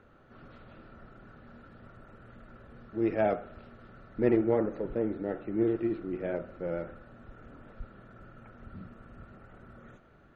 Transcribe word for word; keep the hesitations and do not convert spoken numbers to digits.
We have many wonderful things in our communities. We have uh,